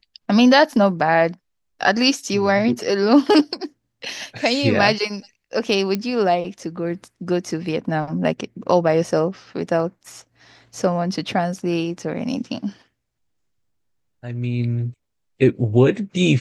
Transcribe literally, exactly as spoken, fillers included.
I mean, that's not bad. At least you Mm. weren't alone. Can you Yeah. imagine? Okay, would you like to go go to Vietnam like all by yourself without someone to translate or anything? I mean, it would be